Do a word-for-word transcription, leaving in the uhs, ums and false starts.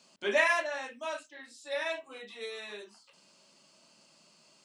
Banana and mustard sandwiches!